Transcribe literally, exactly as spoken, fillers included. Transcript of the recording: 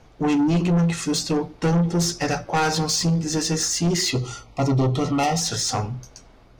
O enigma que frustrou tantos era quase um simples exercício para o doutor Masterson.